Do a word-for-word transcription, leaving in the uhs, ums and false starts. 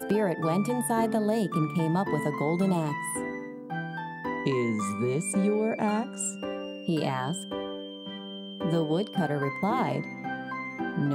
Spirit went inside the lake and came up with a golden axe. "Is this your axe?" he asked. The woodcutter replied,